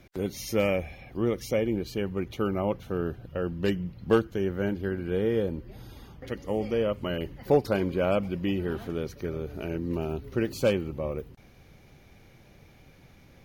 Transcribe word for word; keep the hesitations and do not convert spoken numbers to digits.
It's uh, real exciting to see everybody turn out for our big birthday event here today, and I took the whole day off my full-time job to be here for this because I'm uh, pretty excited about it.